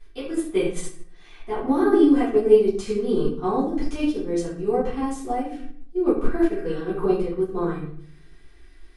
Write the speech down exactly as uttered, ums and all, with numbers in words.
It was this, that while you had related to me all the particulars of your past life, you were perfectly unacquainted with mine.